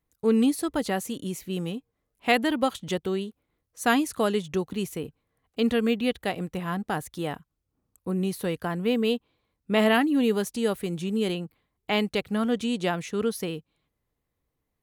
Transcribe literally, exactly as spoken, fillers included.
انیس سو پچاسی عیسوی میں حیدر بخش جتوئی سائنس کالج ڈوکری سے انٹرمیڈیٹ کا امتحان پاس کیا انیس سو اکانوے میں Mehran university of engineering and technology Jamshoro سے